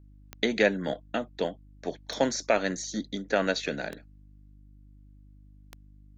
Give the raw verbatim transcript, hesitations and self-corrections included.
également un temps pour Transparency International.